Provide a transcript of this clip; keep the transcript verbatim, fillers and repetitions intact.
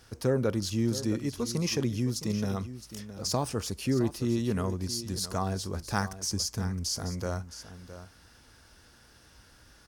a term that is used. It was initially used in um, software security. You know, these these guys who attacked systems and. Uh,